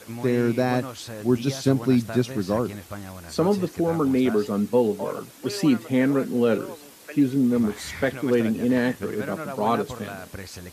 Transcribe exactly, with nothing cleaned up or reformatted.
there that were just simply disregarded. Some of the former neighbors on Boulevard received handwritten letters accusing them of speculating inaccurately about the Broaddus family.